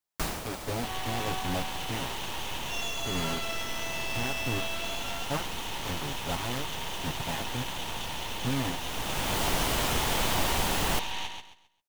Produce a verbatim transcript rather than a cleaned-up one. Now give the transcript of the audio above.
we don't have as much chance to have this heart and desire, compassion, and